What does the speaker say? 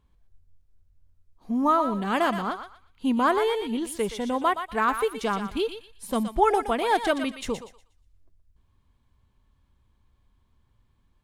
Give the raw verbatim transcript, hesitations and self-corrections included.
હું આ ઉનાળામાં હિમાલયન હિલ સ્ટેશનોમાં ટ્રાફિક જામથી સંપૂર્ણપણે અચંબિત છું!